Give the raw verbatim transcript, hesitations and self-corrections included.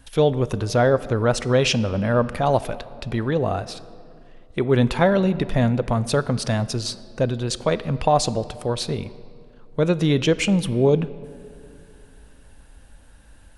filled with the desire for the restoration of an Arab caliphate to be realized. It would entirely depend upon circumstances that it is quite impossible to foresee. Whether the Egyptians would